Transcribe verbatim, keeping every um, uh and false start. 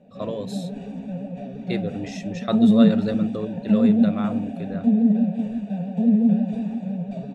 خلاص كبر، مش مش حد صغير زي ما أنت قُلت اللي هو يبدأ معاهم وكده.